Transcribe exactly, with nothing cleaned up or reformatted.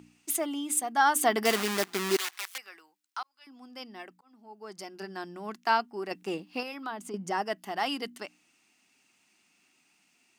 ಪೊಲೀಸಲ್ಲಿ ಸದಾ ಸಡಗರದಿಂದ ತುಂಬಿರೋ ಕೆಫೆಗಳು ಅವುಗಳ ಮುಂದೆ ನಡ್ಕೊಂಡು ಹೋಗೋ ಜನರನ್ನ ನೋಡ್ತಾ ಕೂರಕ್ಕೆ ಹೇಳ್ ಮಾಡ್ಸಿದ ಜಾಗದ್ ಥರ ಇರತ್ವೆ.